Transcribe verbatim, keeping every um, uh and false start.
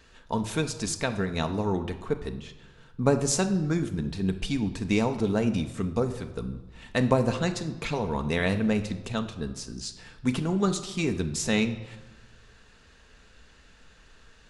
On first discovering our laureled equipage, by the sudden movement and appeal to the elder lady from both of them, and by the heightened colour on their animated countenances, we can almost hear them saying,